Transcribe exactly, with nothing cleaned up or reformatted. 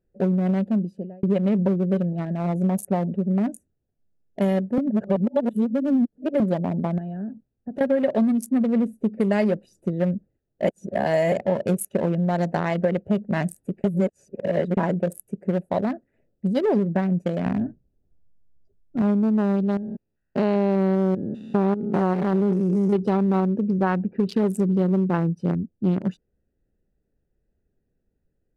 oyun oynarken bir şeyler yemeye bayılırım yani ağzım asla durmaz. Eee, bu bu bir zaman bana ya. Hatta böyle onun üstüne de böyle sticker'lar yapıştırırım. Evet, eee, o eski oyunlara dair böyle Pac-Man sticker'ı, eee, Zelda sticker'ı falan. Güzel olur bence ya. Aynen öyle. Eee, şu an hala zihnimde canlandı. Güzel bir köşe hazırlayalım bence. Eee, o